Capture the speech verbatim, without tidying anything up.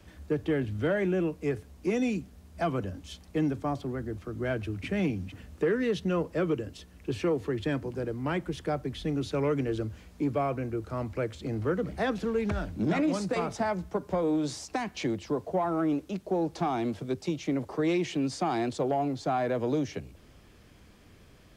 that there's very little, if any, evidence in the fossil record for gradual change. There is no evidence to show, for example, that a microscopic single-cell organism evolved into a complex invertebrate. Absolutely none. Many states possible. have proposed statutes requiring equal time for the teaching of creation science alongside evolution.